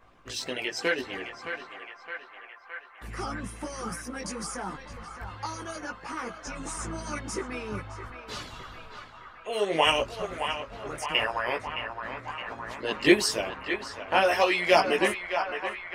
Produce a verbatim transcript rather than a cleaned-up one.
We're just gonna get started here. Come forth, Medusa. Honor the pact you swore to me. Oh wow! Oh wow! Medusa, Medusa. How the hell you got Medusa?